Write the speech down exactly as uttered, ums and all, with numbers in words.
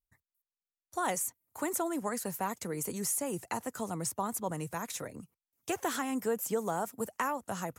Plus, Quince only works with factories that use safe, ethical, and responsible manufacturing. Get the high-end goods you'll love without the high